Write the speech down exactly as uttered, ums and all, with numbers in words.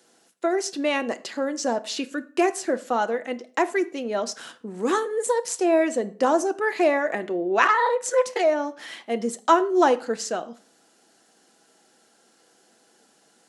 First man that turns up, she forgets her father and everything else, runs upstairs and does up her hair and wags her tail and is unlike herself.